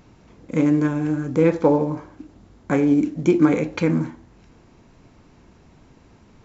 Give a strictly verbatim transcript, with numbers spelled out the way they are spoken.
and uh, therefore I did my Ed Camp lah.